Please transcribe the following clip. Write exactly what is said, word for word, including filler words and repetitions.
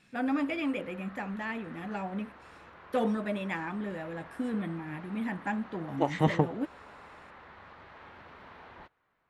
แล้วน้ำมันก็ยังเด็กแต่ยังจำได้อยู่นะเรานี่จมลงไปในน้ำเลยเวลาคลื่นมันมาดูไม่ทันตั้งตัวนะเสร็จแล้ว